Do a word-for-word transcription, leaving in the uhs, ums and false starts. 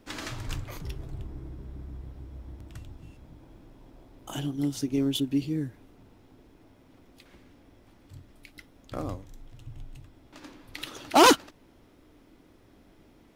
I don't know if the gamers would be here. Oh. Ah!